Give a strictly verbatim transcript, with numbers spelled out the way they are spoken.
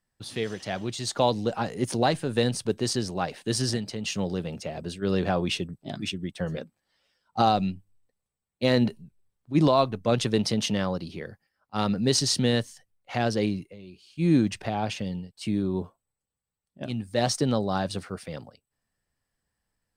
favorite tab, which is called uh, it's life events, but this is life. This is intentional living tab is really how we should yeah. we should reterm it. Um, and we logged a bunch of intentionality here. Um, Missus Smith has a a huge passion to yeah. invest in the lives of her family.